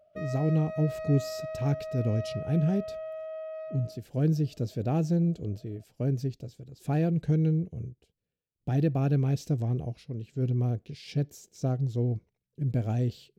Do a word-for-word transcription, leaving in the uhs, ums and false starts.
Saunaaufguss-Tag der Deutschen Einheit. Und sie freuen sich, dass wir da sind und sie freuen sich, dass wir das feiern können. Und beide Bademeister waren auch schon, ich würde mal geschätzt sagen, so im Bereich